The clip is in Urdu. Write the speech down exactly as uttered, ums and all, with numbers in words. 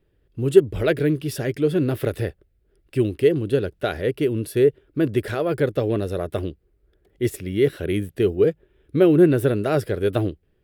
مجھے بھڑک رنگ کی سائیکلوں سے نفرت ہے کیونکہ مجھے لگتا ہے کہ ان سے میں دکھاوا کرتا ہوا نظر آتا ہوں۔ اس لیے خریدتے ہوئے میں انہیں نظر انداز کر دیتا ہوں۔